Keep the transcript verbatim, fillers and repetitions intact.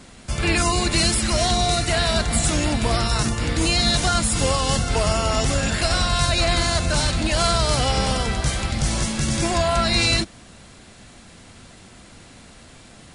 Люди сходят с ума, небосвод полыхает огнем. Воин...